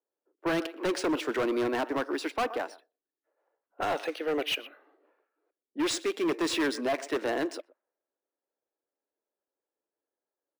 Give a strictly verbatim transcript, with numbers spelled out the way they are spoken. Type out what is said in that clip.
Frank, thanks so much for joining me on the Happy Market Research Podcast. Uh, thank you very much, Jim. You're speaking at this year's Next event